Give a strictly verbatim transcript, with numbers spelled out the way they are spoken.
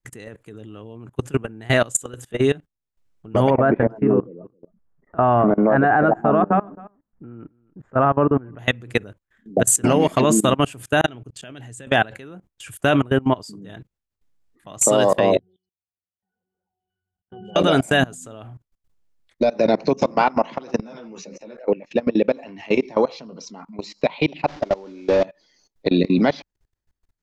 اكتئاب كده، اللي هو من كتر ما النهاية أثرت فيا، وإن ما هو بقى بحبش انا النوع تمثيله. ده بصراحه. انا اه النوع ده انا انا بصراحه ما الصراحة م، الصراحة برضو مش بحب كده. بس اللي هو خلاص طالما شفتها، انا ما كنتش عامل حسابي على كده، شفتها من غير ما اقصد يعني، فأثرت اه فيا. اه. مش لا هقدر لا انساها الصراحة. لا، ده انا بتوصل معايا لمرحله ان انا المسلسلات او الافلام اللي بلقى نهايتها وحشه ما بسمعها، مستحيل حتى لو ال- ال- المشهد